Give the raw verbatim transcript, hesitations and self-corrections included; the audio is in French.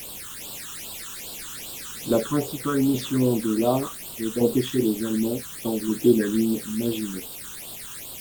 La principale mission de la est d'empêcher les Allemands d'envelopper la ligne Maginot.